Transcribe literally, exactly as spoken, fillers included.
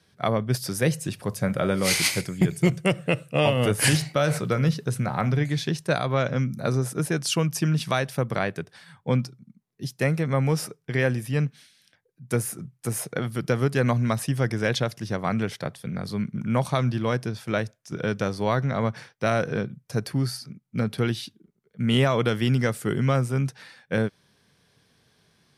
aber bis zu sechzig Prozent aller Leute tätowiert sind. Ob das sichtbar ist oder nicht, ist eine andere Geschichte, aber ähm, also es ist jetzt schon ziemlich weit verbreitet. Und ich denke, man muss realisieren, dass, dass, da wird ja noch ein massiver gesellschaftlicher Wandel stattfinden. Also noch haben die Leute vielleicht äh, da Sorgen, aber da äh, Tattoos natürlich mehr oder weniger für immer sind, äh,